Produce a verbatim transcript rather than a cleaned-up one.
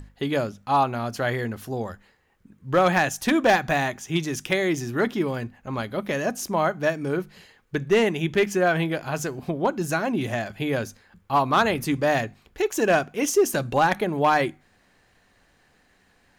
He goes, oh, no, it's right here in the floor. Bro has two backpacks. He just carries his rookie one. I'm like, okay, that's smart, vet move. But then he picks it up, and he goes, I said, well, what design do you have? He goes, oh, mine ain't too bad. Picks it up. It's just a black and white